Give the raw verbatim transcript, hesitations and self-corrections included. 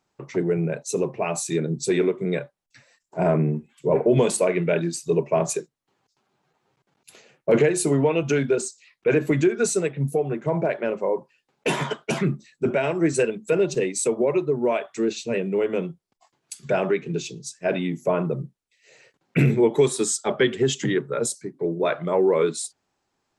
when that's a Laplacian. And so you're looking at, um, well, almost eigenvalues of the Laplacian. Okay, so we want to do this, but if we do this in a conformally compact manifold, the boundary's at infinity. So what are the right Dirichlet and Neumann boundary conditions? How do you find them? Well, of course, there's a big history of this. People like Melrose